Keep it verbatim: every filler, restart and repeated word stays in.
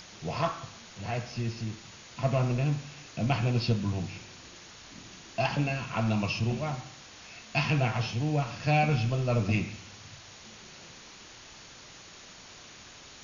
وحق الحياه السياسي حضر منهم ما احنا نشبههمش. احنا عندنا مشروع، احنا مشروع خارج من الارض هذه.